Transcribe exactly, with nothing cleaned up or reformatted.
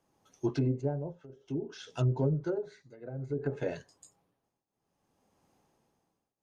Utilitzant els festucs en comptes de grans de cafè.